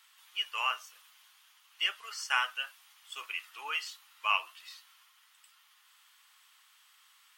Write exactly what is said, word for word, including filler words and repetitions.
idosa, debruçada sobre dois baldes.